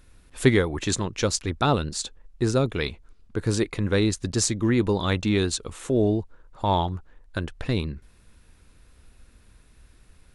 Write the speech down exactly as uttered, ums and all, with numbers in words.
A figure which is not justly balanced is ugly, because it conveys the disagreeable ideas of fall, harm, and pain.